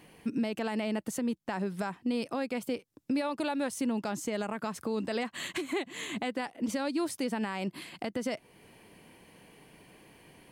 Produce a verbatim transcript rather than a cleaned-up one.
meikäläinen ei näe tässä mitään hyvää, niin oikeasti minä olen kyllä myös sinun kanssa siellä, rakas kuuntelija. Että se on justiinsa näin, että se